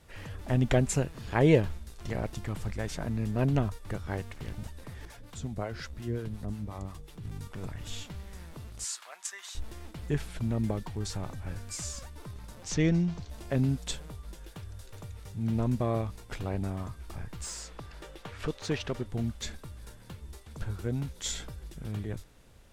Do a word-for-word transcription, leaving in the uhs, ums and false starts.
eine ganze Reihe derartiger Vergleiche aneinander gereiht werden. Zum Beispiel Number gleich zwanzig, if Number größer als zehn and Number kleiner als vierzig, Doppelpunkt, print